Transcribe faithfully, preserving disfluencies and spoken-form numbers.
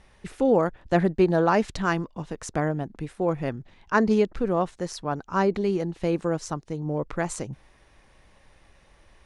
Before, there had been a lifetime of experiment before him, and he had put off this one idly in favour of something more pressing.